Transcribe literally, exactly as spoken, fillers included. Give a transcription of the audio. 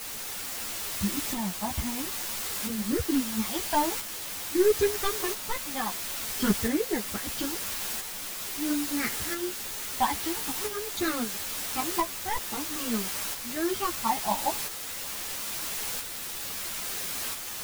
Chỉ chờ có thế, người bước liền nhảy tới, đưa chân tấm bắn phát gọn, rồi tới một quả trứng. Nhưng lạ thay, quả trứng cũng lăn trời, cánh bắn phát của mèo rơi ra khỏi ổ.